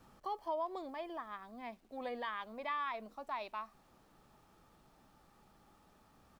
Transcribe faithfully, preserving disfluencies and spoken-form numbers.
ก็เพราะว่ามึงไม่ล้างไงกูเลยล้างไม่ได้มึงเข้าใจปะ